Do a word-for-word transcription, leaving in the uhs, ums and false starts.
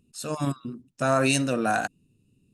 Son, estaba viendo la,